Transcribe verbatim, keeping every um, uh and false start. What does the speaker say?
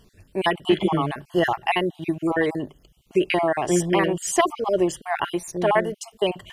Daytona. Yeah. And you were in the Eras, mm-hmm. and several others where I started mm-hmm. to think,